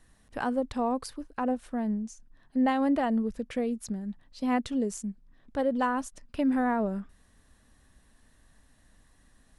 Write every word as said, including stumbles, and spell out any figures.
to other talks with other friends, and now and then with the tradesmen she had to listen, but at last came her hour.